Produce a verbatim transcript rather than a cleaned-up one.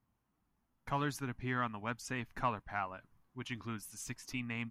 Colors that appear on the WebSafe color palette, which includes the sixteen named